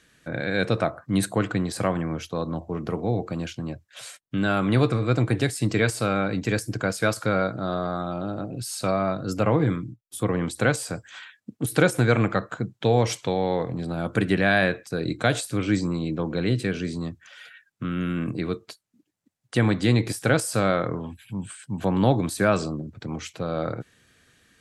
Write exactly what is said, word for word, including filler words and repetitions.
Это так, нисколько не сравниваю, что одно хуже другого, конечно, нет. Мне вот в этом контексте интереса, интересна такая связка э, со здоровьем, с уровнем стресса. Стресс, наверное, как то, что, не знаю, определяет и качество жизни, и долголетие жизни. И вот тема денег и стресса во многом связана, потому что